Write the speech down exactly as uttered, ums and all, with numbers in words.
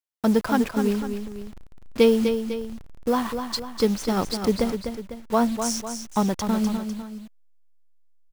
On the contrary, they, they laughed themselves to death once on a time.